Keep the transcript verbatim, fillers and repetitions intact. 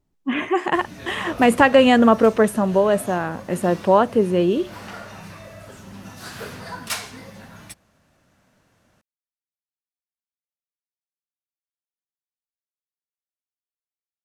Mas tá ganhando uma proporção boa essa, essa hipótese aí?